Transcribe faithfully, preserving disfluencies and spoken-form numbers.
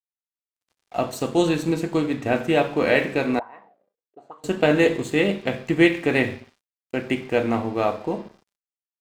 अब सपोज इसमें से कोई विद्यार्थी आपको ऐड करना है, तो सबसे पहले उसे एक्टिवेट करें पर टिक करना होगा आपको।